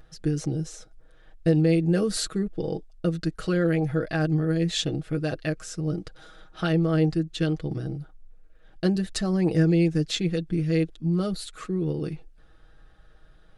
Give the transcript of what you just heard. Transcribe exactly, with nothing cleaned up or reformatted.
business and made no scruple of declaring her admiration for that excellent, high-minded gentleman, and of telling Emmy that she had behaved most cruelly.